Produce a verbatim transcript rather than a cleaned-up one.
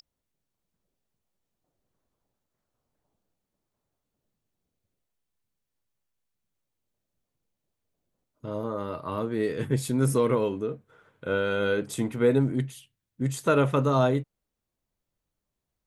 Aa, abi şimdi zor oldu. Ee, çünkü benim üç üç tarafa da ait